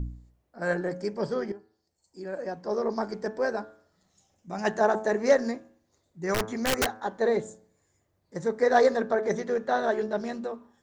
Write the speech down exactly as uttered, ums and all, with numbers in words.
al equipo suyo y a todos los más que usted pueda. Van a estar hasta el viernes de ocho y media a tres. Eso queda ahí en el parquecito que está del ayuntamiento